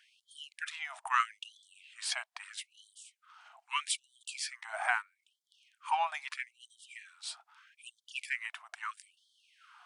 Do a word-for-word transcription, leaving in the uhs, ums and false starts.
But he of Groundie, he said to his wife, once more kissing her hand, holding it in one of his, and keeping it with the other.